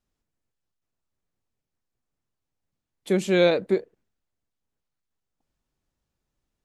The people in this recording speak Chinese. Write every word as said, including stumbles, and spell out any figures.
就是比